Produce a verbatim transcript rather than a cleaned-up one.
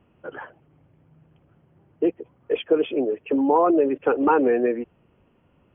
یک اشکالش اینه که ما نویسن من نویس